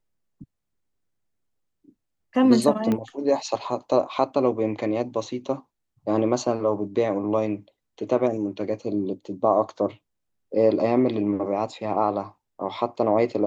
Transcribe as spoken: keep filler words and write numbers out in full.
كمل بالظبط، سامعاك. المفروض يحصل حتى حتى لو بإمكانيات بسيطة. يعني مثلا لو بتبيع أونلاين، تتابع المنتجات اللي بتتباع أكتر، آه، الأيام اللي المبيعات فيها أعلى، أو حتى نوعية